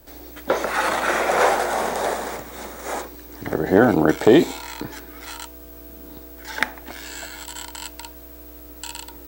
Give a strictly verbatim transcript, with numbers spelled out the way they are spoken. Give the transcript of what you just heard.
Over here and repeat.